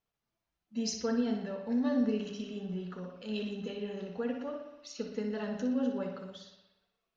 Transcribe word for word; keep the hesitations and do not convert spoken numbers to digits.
Disponiendo un mandril cilíndrico en el interior del cuerpo, se obtendrán tubos huecos.